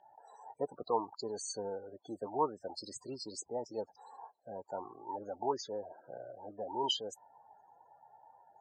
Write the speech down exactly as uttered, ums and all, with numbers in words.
Это потом через какие-то годы, там, через три, через пять лет, там, иногда больше, иногда меньше,